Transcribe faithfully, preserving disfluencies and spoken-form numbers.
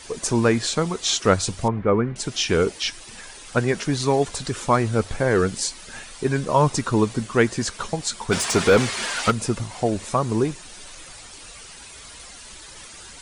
but to lay so much stress upon going to church, and yet resolved to defy her parents in an article of the greatest consequence to them and to the whole family.